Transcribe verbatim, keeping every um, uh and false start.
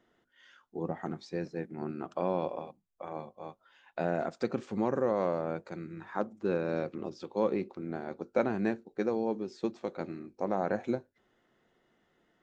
وراحة نفسية زي ما قلنا. اه اه اه اه آه، افتكر في مرة كان حد من اصدقائي، كنا كنت انا هناك وكده، وهو بالصدفة كان طالع رحلة.